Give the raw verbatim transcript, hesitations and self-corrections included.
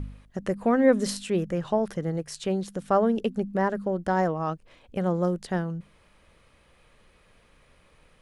At the corner of the street, they halted and exchanged the following enigmatical dialogue in a low tone.